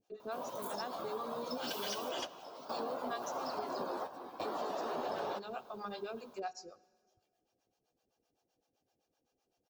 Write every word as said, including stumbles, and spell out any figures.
Els catalans veuen un ús i un màxim de tot, en funció de la menor o major liquidació.